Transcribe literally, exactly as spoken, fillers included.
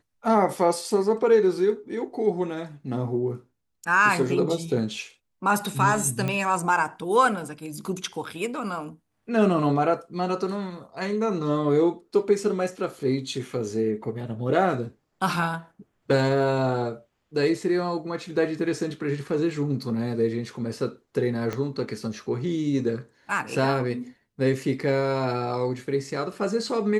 Ah, faço seus aparelhos. Eu, eu corro, né, na rua. Ah, Isso ajuda entendi. bastante. Mas tu fazes Uhum. também aquelas maratonas, aqueles grupos de corrida ou não? Não, não, não. mara- Maratona ainda não. Eu tô pensando mais pra frente fazer com a minha namorada. Aham. Da- Daí seria alguma atividade interessante pra gente fazer junto, né? Daí a gente começa a treinar junto a questão de corrida, Ah, legal. sabe? Daí fica algo diferenciado. Fazer só